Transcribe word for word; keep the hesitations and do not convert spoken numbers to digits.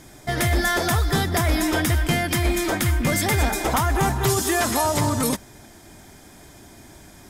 अरे तुझे हो